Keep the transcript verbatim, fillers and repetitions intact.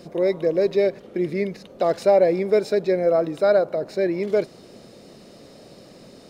Proiect de lege privind taxarea inversă, generalizarea taxării inverse.